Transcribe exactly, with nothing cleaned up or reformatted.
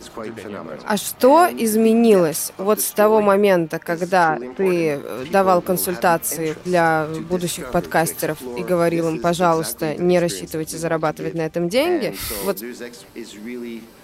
А что изменилось вот с того момента, когда ты давал консультации для будущих подкастеров и говорил им, пожалуйста, не рассчитывайте зарабатывать на этом деньги? Вот